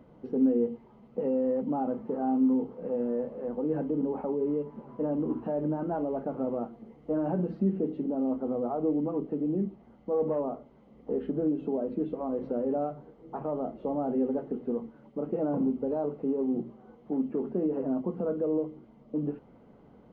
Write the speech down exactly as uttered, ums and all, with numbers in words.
sameeyay ee maaragtay aanu qoryaha dhigno waxa weeye inaanu u taagnaanana la ka rabaa inaan hadda sii feejignaana la ka rabaa adoogu ma u taginin walba shidadiisu waa ay sii soconaysaa ilaa carrada Soomaaliya laga tirtiro marka inaanu dagaalka iyagu uu joogtay yahay inaan ku talagalno in